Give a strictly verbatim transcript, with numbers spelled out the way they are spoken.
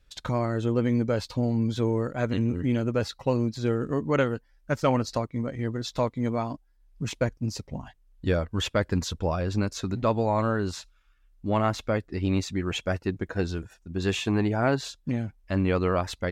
cars or living the best homes or having, you know, the best clothes or, or whatever. That's not what it's talking about here, but it's talking about respect and supply. Yeah, respect and supply, isn't it? So the double honor is one aspect that he needs to be respected because of the position that he has. Yeah. And the other aspect